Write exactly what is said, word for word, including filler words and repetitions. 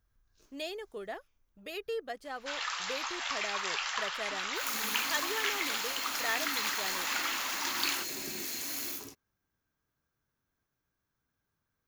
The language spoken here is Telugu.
నేను కూడా బేటీ బచావో బేటీ పఢావో ప్రచారాన్ని హర్యానా నుండి ప్రారంభించాను.